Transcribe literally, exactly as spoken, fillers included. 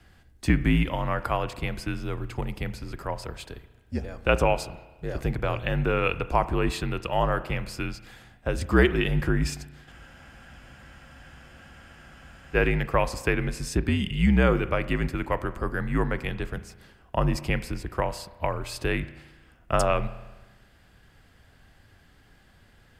to be on our college campuses, over twenty campuses across our state. Yeah. That's awesome yeah. to think about. And the, the population that's on our campuses has greatly increased. Studying across the state of Mississippi, you know that by giving to the cooperative program, you are making a difference on these campuses across our state. Um,